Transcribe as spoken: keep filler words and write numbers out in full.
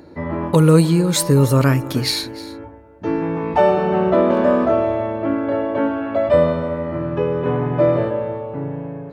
Ολόγιος Θεοδωράκης.